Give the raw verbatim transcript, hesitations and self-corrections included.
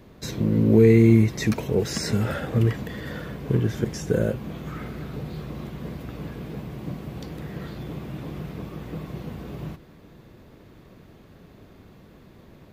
It's way too close. Uh, let me let me just fix that.